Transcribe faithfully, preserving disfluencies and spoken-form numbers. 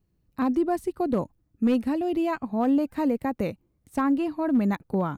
ᱟᱹᱫᱤᱵᱟᱹᱥᱤ ᱠᱚᱫᱚ ᱢᱮᱜᱷᱟᱞᱚᱭ ᱨᱮᱭᱟᱜ ᱦᱚᱲ ᱞᱮᱠᱷᱟ ᱞᱮᱠᱟᱛᱮ ᱥᱟᱸᱜᱮ ᱦᱚᱲ ᱢᱮᱱᱟᱜ ᱠᱚᱣᱟ ᱾